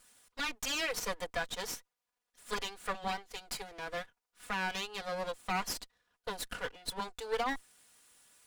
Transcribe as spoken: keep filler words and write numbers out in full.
"My dear," said the Duchess, flitting from one thing to another, frowning and a little fussed, "those curtains won't do at all."